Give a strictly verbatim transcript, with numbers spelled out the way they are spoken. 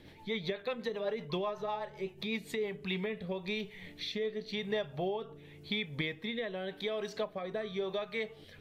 ये यकम जनवरी दो हज़ार इक्कीस से इम्प्लीमेंट होगी। शेख रशीद ने बहुत ही बेहतरीन ऐलान किया और इसका फ़ायदा ये होगा कि